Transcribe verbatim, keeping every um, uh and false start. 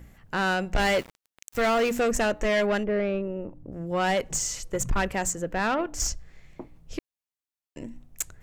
Um, but for all you folks out there wondering what this podcast is about,